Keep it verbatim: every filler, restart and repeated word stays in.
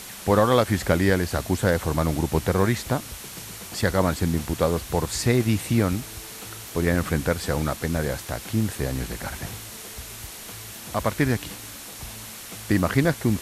Por ahora la Fiscalía les acusa de formar un grupo terrorista. Si acaban siendo imputados por sedición, podrían enfrentarse a una pena de hasta quince años de cárcel. A partir de aquí, ¿te imaginas que un